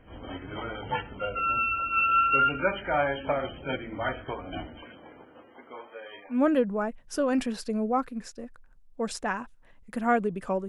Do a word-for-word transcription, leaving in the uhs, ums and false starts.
So the Dutch guy started studying bicycle dynamics. Because they wondered why so interesting a walking stick, or staff, it could hardly be called a